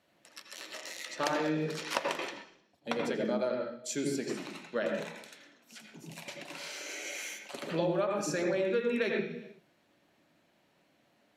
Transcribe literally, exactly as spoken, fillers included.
tie, and you can take another two sixty, right? Blow it up the same way. You could need a